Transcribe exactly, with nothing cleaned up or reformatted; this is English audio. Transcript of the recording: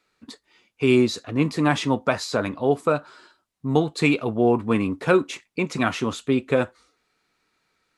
He's an international best-selling author, multi-award winning coach, international speaker,